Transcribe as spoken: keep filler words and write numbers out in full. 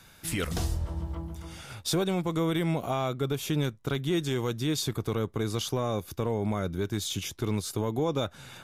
Эфир. Сегодня мы поговорим о годовщине трагедии в Одессе, которая произошла второго мая две тысячи четырнадцатого года.